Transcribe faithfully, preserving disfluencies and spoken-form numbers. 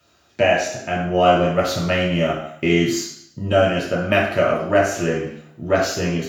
best and why when WrestleMania is known as the Mecca of wrestling, wrestling is